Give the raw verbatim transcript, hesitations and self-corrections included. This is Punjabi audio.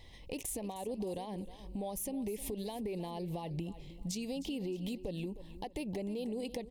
ਇੱਕ ਸਮਾਰੋਹ ਦੌਰਾਨ ਮੌਸਮ ਦੇ ਫੁੱਲਾਂ ਦੇ ਨਾਲ ਵਾਢੀ, ਜਿਵੇਂ ਕਿ ਰੇਗੀ ਪੱਲੂ ਅਤੇ ਗੰਨੇ ਨੂੰ ਇਕੱਠੇ